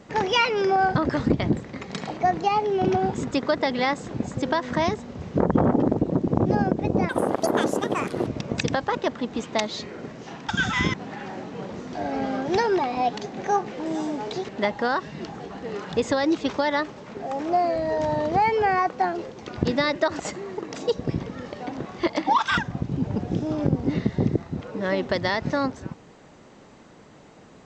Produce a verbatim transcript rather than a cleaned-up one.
Courgette, maman. Encore courgette. Courgette, maman. C'était quoi ta glace? C'était pas fraise? Non, pistache. Pistache, d'accord. C'est papa qui a pris pistache. Euh, non, mais Kiko. D'accord. Et Sohan, il fait quoi là? euh, Non, non, non, attends. Il est dans l'attente. Non, il n'est pas dans l'attente.